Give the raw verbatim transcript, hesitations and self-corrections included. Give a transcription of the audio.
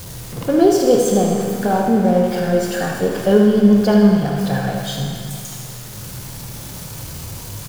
For most of its length, Garden Road carries traffic only in the downhill direction.